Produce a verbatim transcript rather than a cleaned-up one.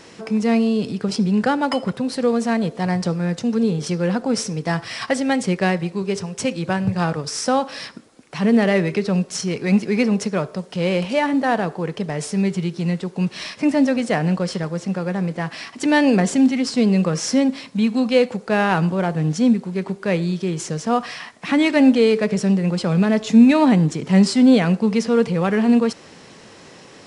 굉장히 이것이 민감하고 고통스러운 사안이 있다는 점을 충분히 인식을 하고 있습니다. 하지만 제가 미국의 정책 입안가로서 다른 나라의 외교 정책, 외교 정책을 어떻게 해야 한다라고 이렇게 말씀을 드리기는 조금 생산적이지 않은 것이라고 생각을 합니다. 하지만 말씀드릴 수 있는 것은 미국의 국가 안보라든지 미국의 국가 이익에 있어서 한일 관계가 개선되는 것이 얼마나 중요한지, 단순히 양국이 서로 대화를 하는 것이